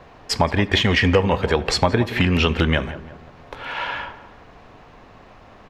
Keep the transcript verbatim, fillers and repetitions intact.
смотреть, точнее, очень давно хотел посмотреть фильм «Джентльмены».